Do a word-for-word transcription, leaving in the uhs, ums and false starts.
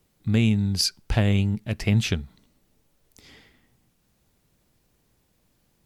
means paying attention.